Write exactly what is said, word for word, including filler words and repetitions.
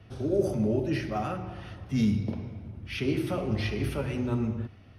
Hochmodisch war, die Schäfer und Schäferinnen